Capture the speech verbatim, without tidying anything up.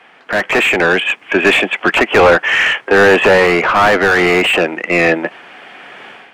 practitioners, physicians in particular, there is a high variation in